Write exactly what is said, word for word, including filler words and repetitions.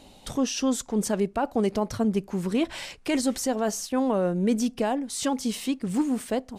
autre chose qu'on ne savait pas, qu'on est en train de découvrir. Quelles observations euh, médicales, scientifiques, vous vous faites